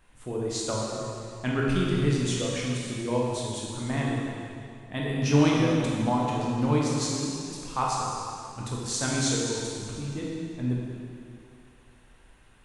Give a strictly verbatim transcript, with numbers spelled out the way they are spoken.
For they started and repeated his instructions to the officers who commanded them, and enjoined them to march as noiselessly as possible until the semicircle was completed and the